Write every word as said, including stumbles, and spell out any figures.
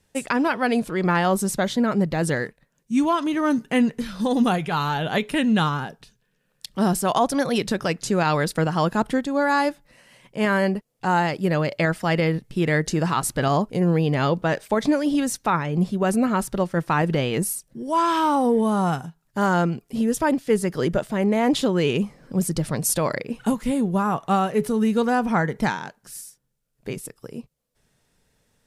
Like, I'm not running three miles, especially not in the desert. You want me to run? And oh my God, I cannot. Uh, so ultimately, it took like two hours for the helicopter to arrive. And, uh, you know, it air flighted Peter to the hospital in Reno. But fortunately, he was fine. He was in the hospital for five days. Wow. Um, he was fine physically, but financially, it was a different story. Okay, wow. Uh, it's illegal to have heart attacks. Basically.